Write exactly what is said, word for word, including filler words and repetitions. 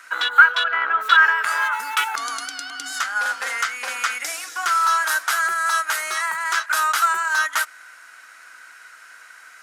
A mulher não para não. Saber ir embora também é prova de